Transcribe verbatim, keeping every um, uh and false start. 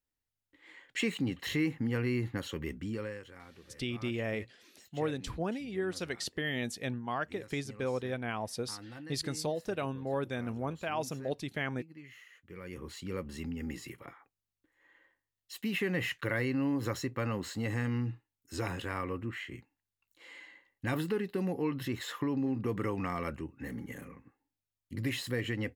Všichni tři měli na sobě bílé řádové D D A. More than twenty years of experience in market feasibility analysis, he's consulted on more than one thousand multifamily. Když byla jeho síla v zimě mizivá. Spíše než krajinu zasypanou sněhem zahřálo duši. Navzdory tomu Oldřich z chlumu dobrou náladu neměl. Když své ženě